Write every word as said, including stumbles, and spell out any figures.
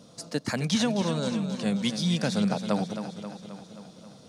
근데 단기적으로는 그냥 위기가 저는 맞다고 보고